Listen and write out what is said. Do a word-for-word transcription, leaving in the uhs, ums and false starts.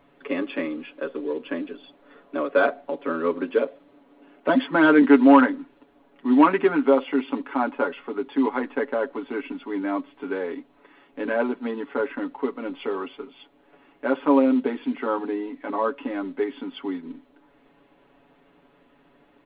can change as the world changes. Now with that, I'll turn it over to Jeff. Thanks, Matt, and good morning. We want to give investors some context for the two high-tech acquisitions we announced today in additive manufacturing equipment and services, S L M based in Germany and Arcam based in Sweden.